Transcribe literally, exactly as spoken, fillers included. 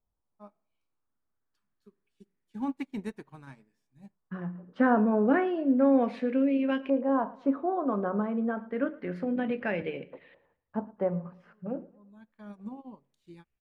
基本的に出てこないですね。じゃあもうワインの種類分けが地方の名前になってるっていう、そんな理解で合ってます？その中の規約